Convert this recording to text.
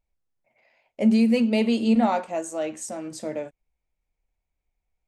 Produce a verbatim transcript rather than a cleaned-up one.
And do you think maybe Enoch has like some sort of